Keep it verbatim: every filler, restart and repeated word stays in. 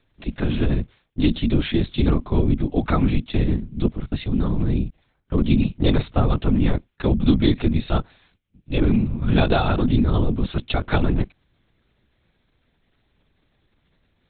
týka, že deti do šiestich rokov idú okamžite do profesionálnej rodiny. Nenastáva tam nejaké obdobie, kedy sa, neviem, hľadá rodina, alebo sa čaká na nejak.